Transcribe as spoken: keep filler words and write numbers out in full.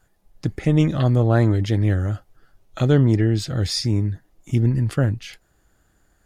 Depending on the language and era, other meters are seen, even in French.